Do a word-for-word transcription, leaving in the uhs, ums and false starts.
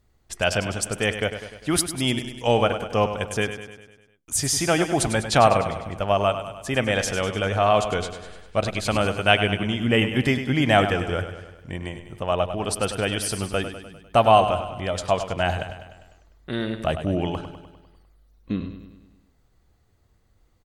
sitä semmoisesta, tiedätkö, just niin over the top, että se, siis siinä on joku semmoinen charmi, niin tavallaan siinä mielessä se oli kyllä ihan hauska, jos varsinkin sanoit, että tämäkin on niin yli, yli, ylinäyteltyä, niin, niin tavallaan kuulostaisi kyllä just semmoiselta tavalta, mitä olisi hauska nähdä mm. tai kuulla. Mm.